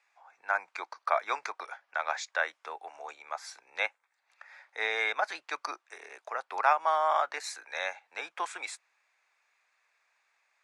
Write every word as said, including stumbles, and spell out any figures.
何曲かよんきょく流したいと思いますね。えー、まずいっきょく、えー、これはドラマですね。ネイト・スミス